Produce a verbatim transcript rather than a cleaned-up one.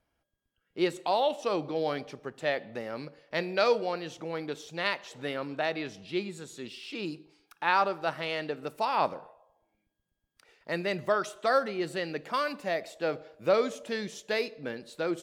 is also going to protect them, and no one is going to snatch them, that is Jesus' sheep, out of the hand of the Father. And then verse thirty is in the context of those two statements, those